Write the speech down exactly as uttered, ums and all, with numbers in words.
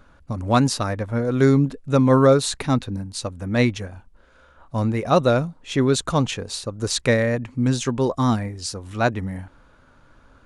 On one side of her loomed the morose countenance of the Major. On the other she was conscious of the scared, miserable eyes of Vladimir.